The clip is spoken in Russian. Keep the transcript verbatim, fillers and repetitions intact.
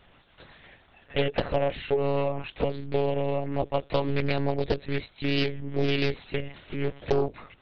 Это хорошо, что здорово, но потом меня могут отвезти в Тбилиси, YouTube.